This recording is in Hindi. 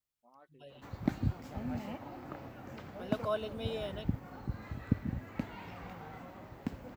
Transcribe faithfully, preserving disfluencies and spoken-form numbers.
मतलब कॉलेज में ये है ना